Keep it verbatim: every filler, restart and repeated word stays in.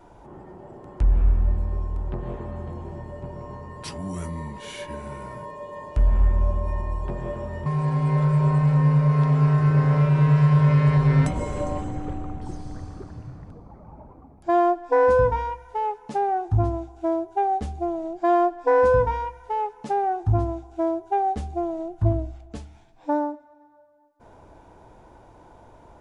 Czułem się...